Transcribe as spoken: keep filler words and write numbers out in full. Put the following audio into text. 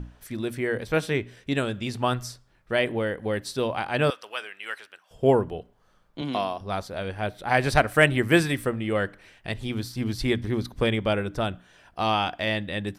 if you live here, especially, you know, in these months, right, where where it's still, I, I know that the weather in New York has been horrible. Mm-hmm. Uh, last I had, I just had a friend here visiting from New York, and he was he was he had, he was complaining about it a ton. Uh, and and it's